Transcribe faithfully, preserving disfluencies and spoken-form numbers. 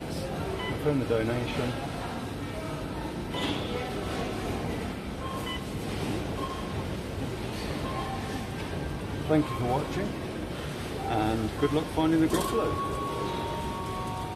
Confirm the donation. Thank you for watching, and good luck finding the Gruffalo.